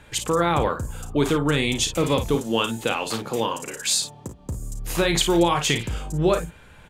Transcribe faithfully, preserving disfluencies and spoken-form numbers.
per hour with a range of up to one thousand kilometers. Thanks for watching. What